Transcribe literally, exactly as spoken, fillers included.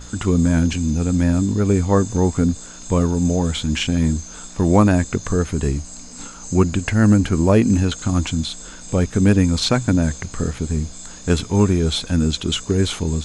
to imagine that a man really heartbroken by remorse and shame for one act of perfidy would determine to lighten his conscience by committing a second act of perfidy, as odious and as disgraceful as